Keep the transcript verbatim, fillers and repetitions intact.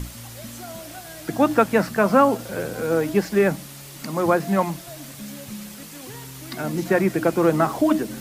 Так вот, как я сказал, если мы возьмем метеориты, которые находят